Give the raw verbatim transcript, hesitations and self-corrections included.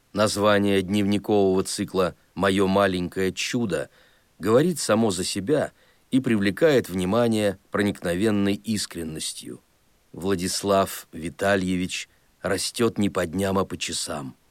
Название дневникового цикла «Мое маленькое чудо» говорит само за себя и привлекает внимание проникновенной искренностью. Владислав Витальевич растет не по дням, а по часам.